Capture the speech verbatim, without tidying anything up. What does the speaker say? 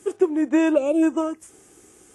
صرت من ايديه العريضات.